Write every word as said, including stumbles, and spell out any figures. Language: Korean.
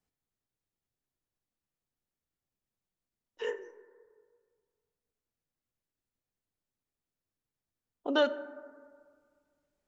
근데